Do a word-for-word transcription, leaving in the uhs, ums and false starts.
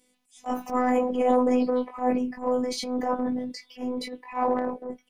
A five-year Labour Party coalition government came to power with